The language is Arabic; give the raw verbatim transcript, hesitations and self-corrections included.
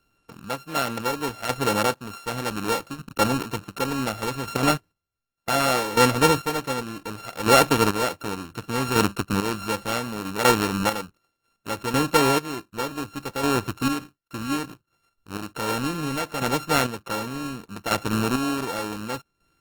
بسمع ان برضه الحياه في الامارات مش سهله دلوقتي. انت ممكن انت بتتكلم من حداشر سنه، اه يعني حداشر سنه كان ال... ال... الوقت غير الوقت، والتكنولوجيا غير التكنولوجيا، فاهم، والبلد غير البلد. لكن انت دلوقتي برضه في تطور كتير كبير. والقوانين هناك انا بسمع ان القوانين بتاعت المرور او الناس